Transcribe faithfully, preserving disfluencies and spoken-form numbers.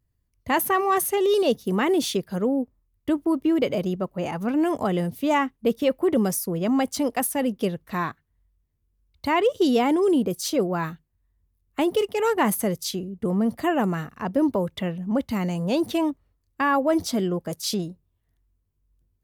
ta samo asali ne kimanin shekaru dubu biyu da ɗari bakwai a birnin Olympia da ke kudu maso yammacin ƙasar Girka. Tarihi ya nuni da cewa an ƙirƙiro gasar ce domin karrama abin bautar mutanen yankin a wancan lokaci.